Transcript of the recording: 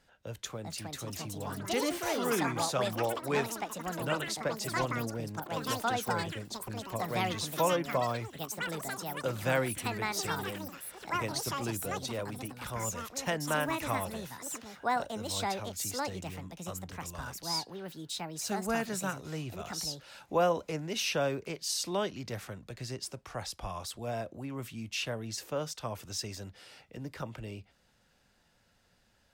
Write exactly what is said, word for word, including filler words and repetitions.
of twenty twenty-one. Did it through somewhat with an unexpected one nil win at Loftus Road against Queen's Park Rangers, followed by a very convincing win against the Bluebirds. Yeah, we beat Cardiff. ten-man Cardiff. Well, in this show, it's slightly different because it's the press pass where we reviewed Sherry's first half. So where does that leave us? Well, in this show, it's slightly different because it's the press pass where we reviewed Sherry's first half of the season in the company